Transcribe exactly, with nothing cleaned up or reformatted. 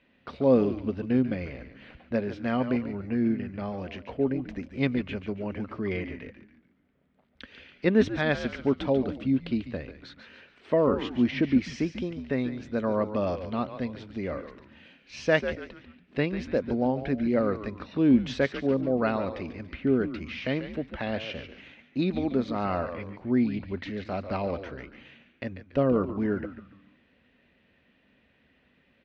clothed with a new man that is now being renewed in knowledge according to the image of the one who created it. In this passage, we're told a few key things. First, we should be seeking things that are above, not things of the earth. Second, things that belong to the earth include sexual immorality, impurity, shameful passion, evil desire, and greed, which is idolatry. And third, we're